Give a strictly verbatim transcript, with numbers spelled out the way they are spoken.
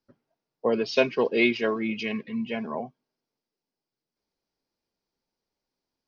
or the Central Asia region in general.